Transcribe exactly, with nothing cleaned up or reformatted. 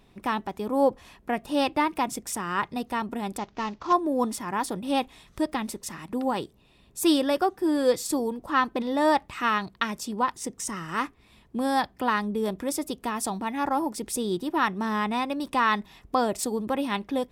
การปฏิรูปประเทศด้านการศึกษาในการบริหารจัดการข้อมูลสารสนเทศเพื่อการศึกษาด้วยสี่เลยก็คือศูนย์ความเป็นเลิศทางอาชีวศึกษาเมื่อกลางเดือนพฤศจิกายนสองพันห้าร้อยหกสิบสี่ที่ผ่านมานะได้มีการเปิดศูนย์บริหารเครือ